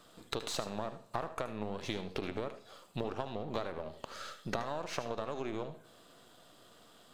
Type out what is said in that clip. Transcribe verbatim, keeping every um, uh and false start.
tottsangmar arakkan nu hiung tulibar murhammu garebong dangor songodanoguribong